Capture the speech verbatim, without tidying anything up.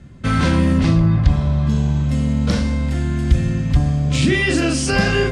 Jesus said